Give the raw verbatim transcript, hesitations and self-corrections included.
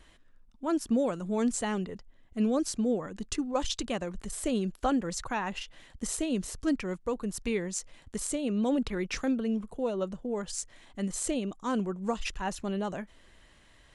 Once more the horn sounded, and once more the two rushed together with the same thunderous crash, the same splinter of broken spears, the same momentary trembling recoil of the horse, and the same onward rush past one another.